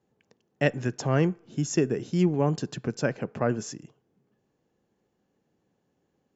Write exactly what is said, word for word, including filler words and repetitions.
At the time he said that he wanted to protect her privacy